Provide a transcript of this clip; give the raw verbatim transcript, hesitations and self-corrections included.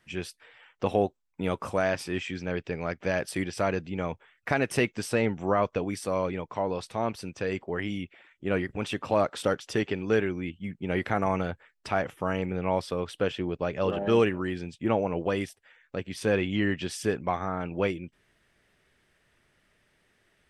just the whole, you know, class issues and everything like that. So you decided, you know, kind of take the same route that we saw, you know, Carlos Thompson take, where he, you know, you're, once your clock starts ticking, literally, you, you know, you're kind of on a tight frame. And then also, especially with like eligibility right. reasons, you don't want to waste, like you said, a year just sitting behind waiting.